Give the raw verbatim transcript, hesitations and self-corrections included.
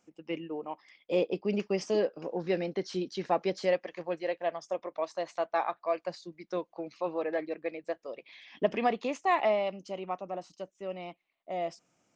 belluno. E e quindi questo o ovviamente ci ci fa piacere perché vuol dire che la nostra proposta è stata accolta subito con favore dagli organizzatori. La prima richiesta, ehm, ci è arrivata dall'associazione, ehm, s